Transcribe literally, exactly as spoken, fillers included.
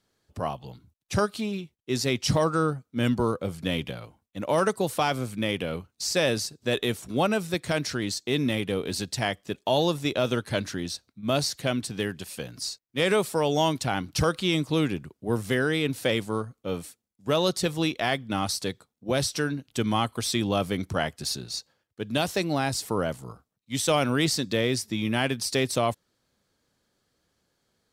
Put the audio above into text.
problem. Turkey is a charter member of NATO. And Article five of NATO says that if one of the countries in NATO is attacked, that all of the other countries must come to their defense. NATO, for a long time, Turkey included, were very in favor of relatively agnostic, Western, democracy-loving practices. But nothing lasts forever. You saw in recent days the United States offer